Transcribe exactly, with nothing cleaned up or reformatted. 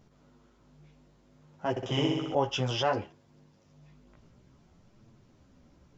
Окей, очень жаль.